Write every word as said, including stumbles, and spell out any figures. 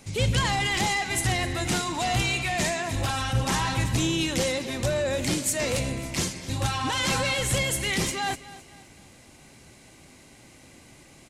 He flirted every step of the way, girl. I could feel every word he'd say. My resistance was